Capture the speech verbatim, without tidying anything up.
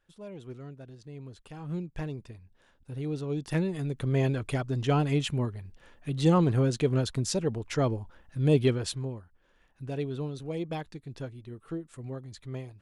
In his letters, we learned that his name was Calhoun Pennington, that he was a lieutenant in the command of Captain John H. Morgan, a gentleman who has given us considerable trouble and may give us more, and that he was on his way back to Kentucky to recruit for Morgan's command.